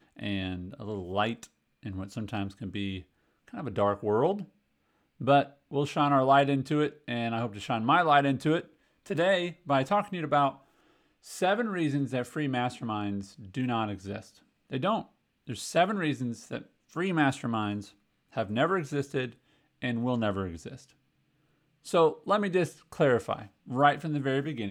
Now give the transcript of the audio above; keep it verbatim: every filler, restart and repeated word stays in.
and a little light in what sometimes can be kind of a dark world. But we'll shine our light into it, and I hope to shine my light into it today by talking to you about seven reasons that free masterminds do not exist. They don't. There's seven reasons that free masterminds have never existed and will never exist. So let me just clarify right from the very beginning.